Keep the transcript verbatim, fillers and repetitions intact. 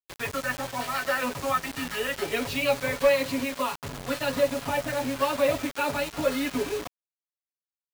Dentro dessa porrada eu sou amigo de negro. Eu tinha vergonha de rimar. Muitas vezes o parceiro rimava e eu ficava encolhido.